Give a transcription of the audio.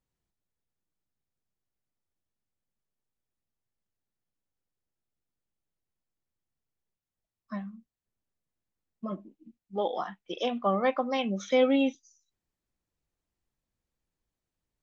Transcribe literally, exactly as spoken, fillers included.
À, một bộ à thì em có recommend một series.